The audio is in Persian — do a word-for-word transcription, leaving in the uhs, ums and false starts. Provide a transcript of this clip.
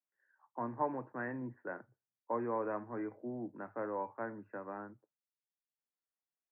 آنها مطمئن نیستند. آیا آدم‌های خوب نفر آخر می‌شوند؟